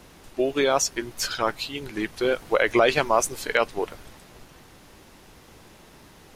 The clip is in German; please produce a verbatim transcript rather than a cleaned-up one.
Boreas in Thrakien lebte, wo er gleichermaßen verehrt wurde.